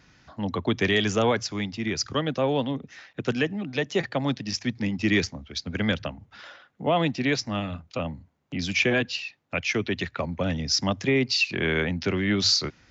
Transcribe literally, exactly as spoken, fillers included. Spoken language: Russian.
ну, какой-то реализовать свой интерес. Кроме того, ну, это для, ну, для тех, кому это действительно интересно. То есть, например, там, вам интересно там, изучать отчет этих компаний, смотреть э, интервью с